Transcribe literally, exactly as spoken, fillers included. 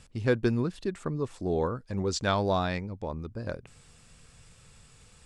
He had been lifted from the floor and was now lying upon the bed.